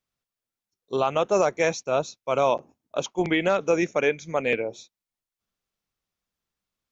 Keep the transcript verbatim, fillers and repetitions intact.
La nota d'aquestes, però, es combina de diferents maneres.